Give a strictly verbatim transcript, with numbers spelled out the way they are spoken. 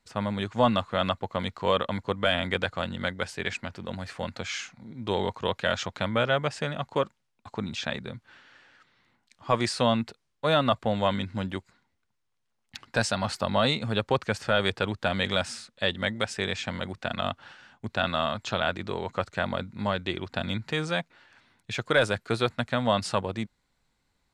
Szóval mondjuk vannak olyan napok, amikor, amikor beengedek annyi megbeszélést, mert tudom, hogy fontos dolgokról kell sok emberrel beszélni, akkor, akkor nincs rá időm. Ha viszont olyan napon van, mint mondjuk teszem azt a mai, hogy a podcast felvétel után még lesz egy megbeszélésem, meg utána, utána családi dolgokat kell majd, majd délután intézzek, és akkor ezek között nekem van szabad idő.